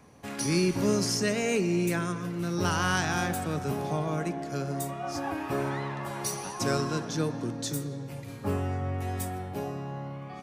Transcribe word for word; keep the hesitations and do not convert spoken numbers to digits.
People say I'm the life of the party, 'cause I tell a joke or two.